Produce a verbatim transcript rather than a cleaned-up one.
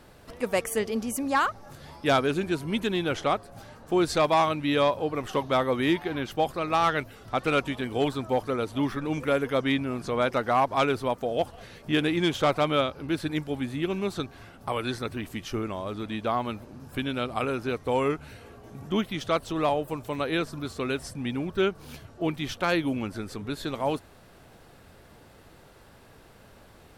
gewechselt in diesem Jahr? Ja, wir sind jetzt mitten in der Stadt. Voriges Jahr waren wir oben am Stockberger Weg in den Sportanlagen. Hatte natürlich den großen Vorteil, dass Duschen, Umkleidekabinen und so weiter gab. Alles war vor Ort. Hier in der Innenstadt haben wir ein bisschen improvisieren müssen. Aber das ist natürlich viel schöner. Also die Damen finden das alle sehr toll, durch die Stadt zu laufen, von der ersten bis zur letzten Minute. Und die Steigungen sind so ein bisschen raus.